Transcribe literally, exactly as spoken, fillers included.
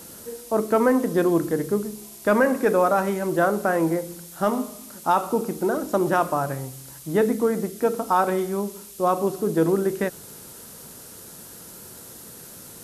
और कमेंट ज़रूर करें, क्योंकि कमेंट के द्वारा ही हम जान पाएंगे हम आपको कितना समझा पा रहे हैं। यदि कोई दिक्कत आ रही हो तो आप उसको ज़रूर लिखें।